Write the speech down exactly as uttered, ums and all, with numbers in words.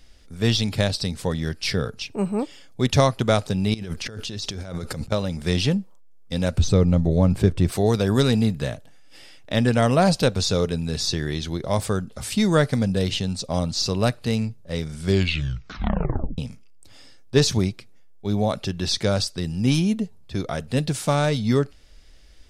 vision casting for your church. Mm-hmm. We talked about the need of churches to have a compelling vision in episode number one fifty-four. They really need that. And in our last episode in this series, we offered a few recommendations on selecting a vision team. This week, we want to discuss the need to identify your